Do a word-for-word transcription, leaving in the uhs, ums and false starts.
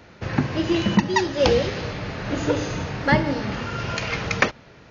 This is B J. This is Bunny.